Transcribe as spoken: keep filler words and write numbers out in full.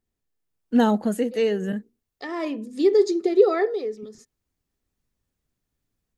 Não, com certeza. Ai, vida de interior mesmo, assim.